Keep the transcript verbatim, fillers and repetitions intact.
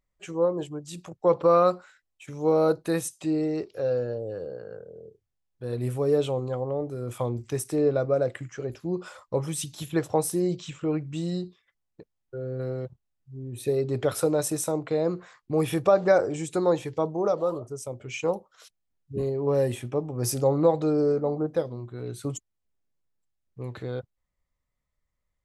tu vois, mais je me dis pourquoi pas, tu vois, tester euh, ben, les voyages en Irlande, euh, enfin, tester là-bas la culture et tout. En plus, ils kiffent les Français, ils kiffent le rugby. euh, c'est des personnes assez simples quand même. Bon, il fait pas, ga- justement, il fait pas beau là-bas, donc ça, c'est un peu chiant. Mais ouais, il fait pas beau. Ben, c'est dans le nord de l'Angleterre, donc euh, c'est au-dessus. Donc, euh,